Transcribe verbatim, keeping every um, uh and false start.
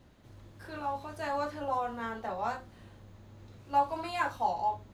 คือเราเข้าใจว่าเธอรอนานแต่ว่าเราก็ไม่อยากขอออก